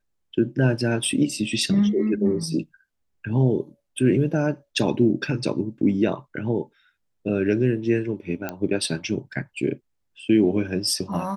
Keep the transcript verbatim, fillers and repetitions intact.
就大家去一起去享受一些东嗯西，然后就是因为大家角度看的角度会不一样，然后呃人跟人之间这种陪伴会比较喜欢这种感觉，所以我会很喜欢。